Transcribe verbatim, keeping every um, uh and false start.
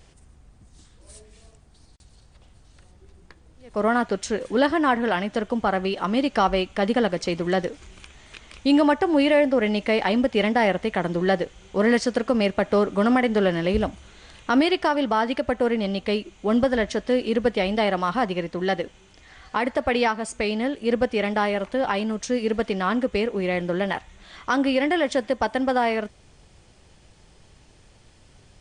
Corona தொற்று உலக நாடுகள் அனைத்திற்கும் பரவி அமெரிக்காவை கதிகலக செய்துள்ளது. இங்கு மட்டும் உயிரிழந்தோர் எண்ணிக்கை ஐம்பத்தி இரண்டாயிரத்தை கடந்துள்ளது. ஒரு லட்சத்திற்கும் மேற்பட்டோர் குணமடைந்துள்ள நிலையிலும் அமெரிக்காவில் பாதிக்கப்பட்டோரின் எண்ணிக்கை ஒன்பது லட்சத்து இருபத்தி ஐந்தாயிரமாக அதிகரித்துள்ளது. அடுத்தபடியாக ஸ்பெயினில் இருபத்தி இரண்டாயிரத்து ஐநூற்று இருபத்தி நான்கு பேர் உயிரிழந்துள்ளனர். அங்கு இரண்டு லட்சத்து பத்தொன்பதாயிரத்து